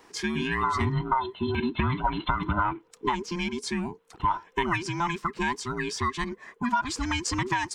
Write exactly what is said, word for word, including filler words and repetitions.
two years in nineteen eighty-two, and raising money for cancer research, and we've obviously made some advances.